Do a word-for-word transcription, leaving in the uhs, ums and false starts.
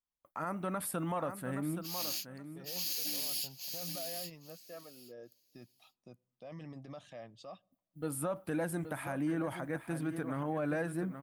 عنده نفس المرض، عنده نفس فاهمني. المرض فاهمني. فهمتك اه، عشان تخاف بقى يعني الناس تعمل تت- تت- تعمل من دماغها يعني، صح؟ بالظبط، لازم بالظبط، تحاليل لازم وحاجات تثبت تحاليل ان هو وحاجات تثبت لازم ان